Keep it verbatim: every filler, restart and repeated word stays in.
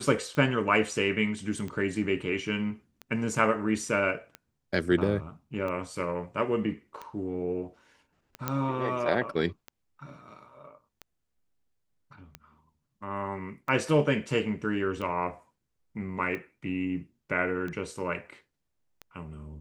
like spend your life savings, do some crazy vacation, and just have it reset every day. Uh, yeah, so that would be cool. Uh, exactly. Uh, I don't know. Um, I still think taking three years off might be better, just to like, I don't know,